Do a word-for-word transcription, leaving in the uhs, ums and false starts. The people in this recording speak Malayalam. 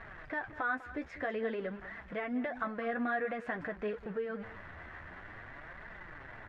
ഫാസ്റ്റ് പിച്ച് കളികളിലും രണ്ട് അമ്പയർമാരുടെ സംഘത്തെ ഉപയോഗി